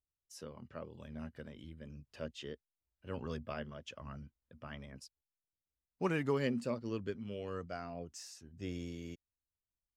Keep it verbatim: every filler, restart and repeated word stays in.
So I'm probably not going to even touch it. I don't really buy much on Binance. Wanted to go ahead and talk a little bit more about the